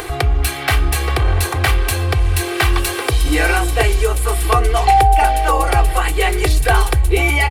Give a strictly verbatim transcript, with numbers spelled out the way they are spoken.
Мне раздается звонок, которого я не ждал, и я